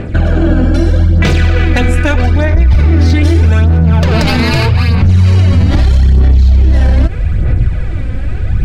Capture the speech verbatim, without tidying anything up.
That's the way she loves.